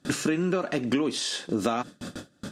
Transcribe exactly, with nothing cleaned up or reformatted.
Ffrind o'r eglwys, dda.